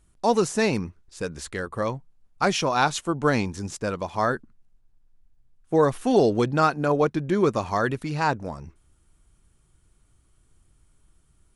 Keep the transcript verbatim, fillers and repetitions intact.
"All the same," said the Scarecrow, "I shall ask for brains instead of a heart, for a fool would not know what to do with a heart if he had one."